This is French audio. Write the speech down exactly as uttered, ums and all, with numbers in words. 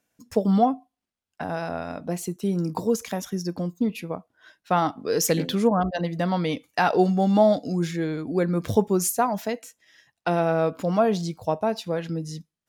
pour moi, euh, bah, c'était une grosse créatrice de contenu, tu vois. Enfin, euh, ça l'est toujours, hein, bien évidemment, mais à, au moment où, je, où elle me propose ça, en fait, euh, pour moi, je n'y crois pas, tu vois. Je me dis,